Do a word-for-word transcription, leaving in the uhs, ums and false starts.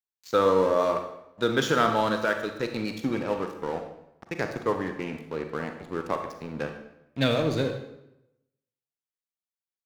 So uh, the mission I'm on is actually taking me to an Elder Scroll. I think I took over your gameplay, Brant, because we were talking Steam Deck. No, that was it.